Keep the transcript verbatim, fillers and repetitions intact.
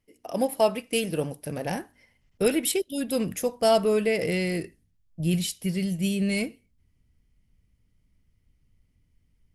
Ama fabrik değildir o muhtemelen. Öyle bir şey duydum. Çok daha böyle e, geliştirildiğini.